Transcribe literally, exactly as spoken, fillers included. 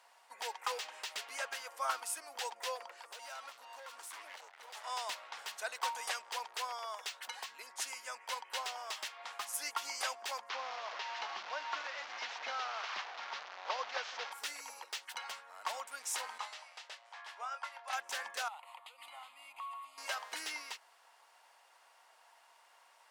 Walk home, baby, I bet you find me, see me walk home. Oh yeah, me could go, me see me walk home. Uh, Charlie got the young kwan kwan, Lynchy young kwan kwan, Ziggy young kwan kwan. Went to the end each car, all get for free, and all drink some. One minute bartender, when I me get the V I P.